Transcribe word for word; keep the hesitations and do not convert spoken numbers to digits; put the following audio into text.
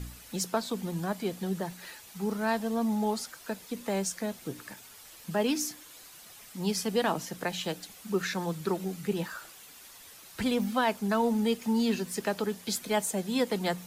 неспособный на ответный удар, буравила мозг, как китайская пытка. Борис не собирался прощать бывшему другу грех. Плевать на умные книжицы, которые пестрят советами от